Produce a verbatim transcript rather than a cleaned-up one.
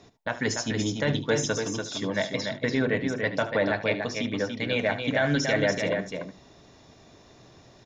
La flessibilità di questa soluzione è superiore rispetto a quella che è possibile ottenere affidandosi alle aziende.